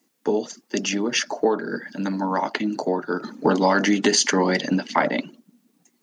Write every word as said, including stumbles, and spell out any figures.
Both the Jewish quarter and the Moroccan quarter were largely destroyed in the fighting.